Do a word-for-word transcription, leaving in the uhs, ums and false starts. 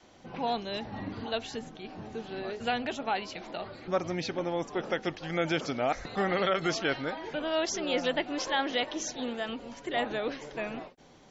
Kłony dla wszystkich, którzy zaangażowali się w to. Bardzo mi się podobał spektakl Piwna dziewczyna. Był naprawdę świetny. Podobało się nieźle, tak myślałam, że jakiś film tam w tle był z tym.